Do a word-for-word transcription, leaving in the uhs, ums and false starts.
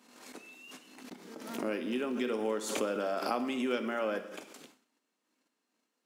All right, you don't get a horse, but uh, I'll meet you at Marrowhead.